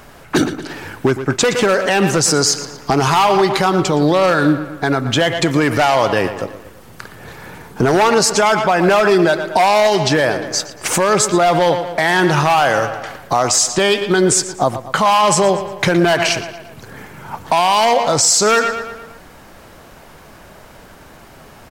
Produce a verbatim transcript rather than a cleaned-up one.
with particular emphasis on how we come to learn and objectively validate them. And I want to start by noting that all gens, first level and higher, are statements of causal connection. All assert